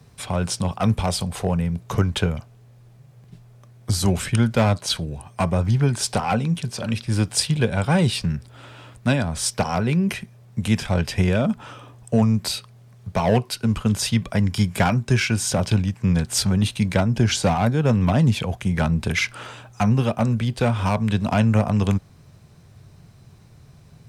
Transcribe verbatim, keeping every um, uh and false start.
falls noch Anpassungen vornehmen könnte. So viel dazu. Aber wie will Starlink jetzt eigentlich diese Ziele erreichen? Naja, Starlink geht halt her und baut im Prinzip ein gigantisches Satellitennetz. Wenn ich gigantisch sage, dann meine ich auch gigantisch. Andere Anbieter haben den einen oder anderen